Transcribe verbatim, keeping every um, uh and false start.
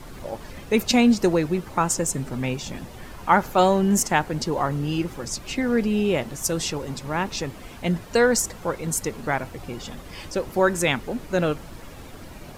They've changed the way we process information. Our phones tap into our need for security and social interaction and thirst for instant gratification. So, for example, the, no-